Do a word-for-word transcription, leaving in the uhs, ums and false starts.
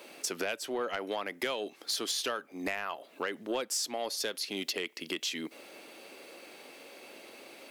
So that's where I want to go. So start now, right? What small steps can you take to get you